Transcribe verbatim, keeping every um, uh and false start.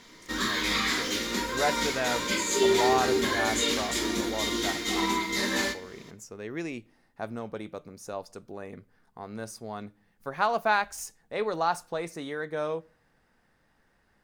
The rest of them, a lot of catastrophes, a lot of bad rivalry, and so they really have nobody but themselves to blame on this one. For Halifax, they were last place a year ago.